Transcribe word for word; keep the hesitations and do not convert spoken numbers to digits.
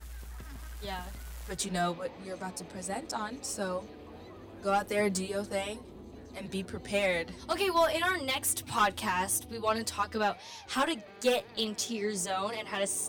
Yeah. But you know what you're about to present on, so go out there, do your thing, and be prepared. Okay, well, in our next podcast, we want to talk about how to get into your zone and how to